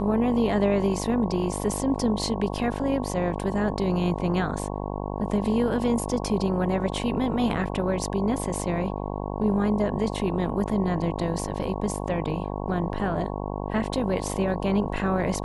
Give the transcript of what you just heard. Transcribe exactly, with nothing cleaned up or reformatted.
For one or the other of these remedies, the symptoms should be carefully observed without doing anything else. With a view of instituting whatever treatment may afterwards be necessary, we wind up the treatment with another dose of Apis thirty, one pellet, after which the organic power is